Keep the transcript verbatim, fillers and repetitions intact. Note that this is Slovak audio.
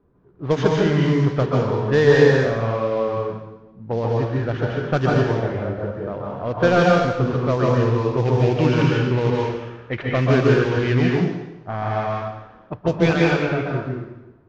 So všetkým, čo sa toho deje, bola vždy za všade bude organizácia. Ale teraz sme sa dostali do toho bodu, že to expanduje do vesmíru a popierať